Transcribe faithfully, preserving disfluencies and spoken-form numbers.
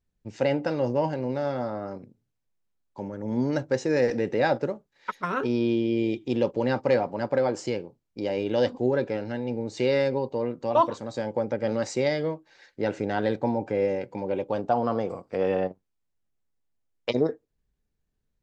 enfrentan los dos en una, como en una especie de, de teatro Ajá. y, y lo pone a prueba, pone a prueba al ciego. Y ahí lo descubre que él no es ningún ciego, todo- todas las Oh, personas se dan cuenta que él no es ciego y al final él como que, como que le cuenta a un amigo que él